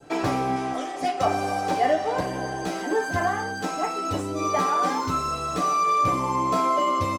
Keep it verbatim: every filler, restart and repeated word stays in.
어쨌건 여러분 많은 사랑 부탁드리겠습니다.